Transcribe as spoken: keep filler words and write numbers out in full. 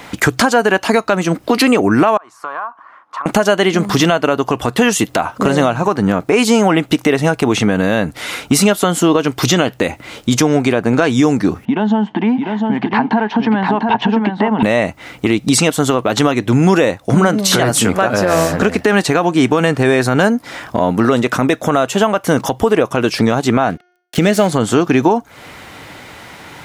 교타자들의 타격감이 좀 꾸준히 올라와 있어야 장타자들이 좀 부진하더라도 그걸 버텨줄 수 있다. 그런 네. 생각을 하거든요. 베이징 올림픽 때를 생각해 보시면은 이승엽 선수가 좀 부진할 때 이종욱이라든가 이용규 이런 선수들이, 이런 선수들이 이렇게 단타를 쳐주면서 받쳐줬기 때문에 이승엽 선수가 마지막에 눈물에 홈런 음. 치지 않았습니까? 그렇죠. 네. 그렇기 때문에 제가 보기에 이번엔 대회에서는 어, 물론 이제 강백호나 최정 같은 거포들의 역할도 중요하지만 김혜성 선수 그리고